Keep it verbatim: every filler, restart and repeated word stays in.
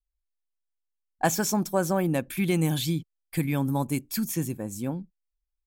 À soixante-trois ans, il n'a plus l'énergie que lui ont demandé toutes ces évasions.